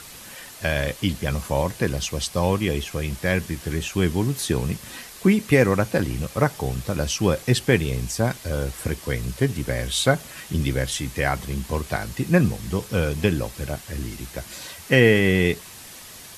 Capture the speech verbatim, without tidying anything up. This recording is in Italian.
Eh, il pianoforte, la sua storia, i suoi interpreti, le sue evoluzioni. Qui Piero Ratalino racconta la sua esperienza eh, frequente, diversa, in diversi teatri importanti nel mondo eh, dell'opera lirica. E